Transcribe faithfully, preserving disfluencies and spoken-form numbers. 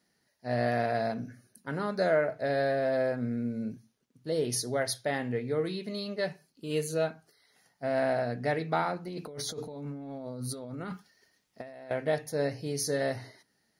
Uh, another um, place where spend your evening is uh, Garibaldi Corso Como zone, uh, that uh, is uh,